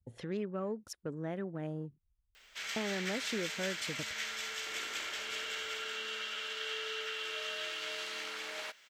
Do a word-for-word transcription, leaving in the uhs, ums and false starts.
The three rogues were led away, and unless you have heard to the